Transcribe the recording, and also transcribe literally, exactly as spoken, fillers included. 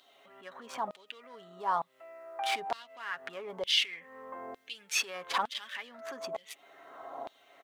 也会像博多禄一样去八卦别人的事，并且常常还用自己的